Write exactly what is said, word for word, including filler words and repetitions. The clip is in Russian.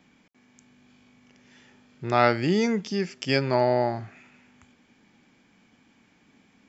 новинки в кино